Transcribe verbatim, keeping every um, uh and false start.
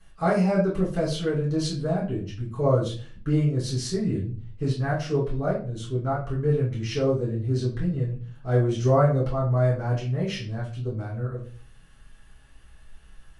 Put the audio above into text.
I had the professor at a disadvantage because, being a Sicilian, his natural politeness would not permit him to show that in his opinion I was drawing upon my imagination after the manner of